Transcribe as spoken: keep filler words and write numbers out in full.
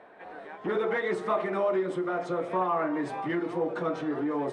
You're the biggest fucking audience we've had so far in this beautiful country of yours.